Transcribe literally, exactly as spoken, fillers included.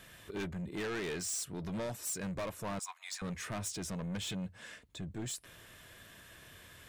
urban areas. Well, the Moths and Butterflies of New Zealand Trust is on a mission to boost